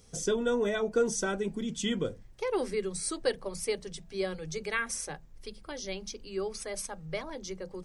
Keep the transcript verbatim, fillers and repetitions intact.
ação não é alcançada em Curitiba. Quer ouvir um super concerto de piano de graça? Fique com a gente e ouça essa bela dica cultural.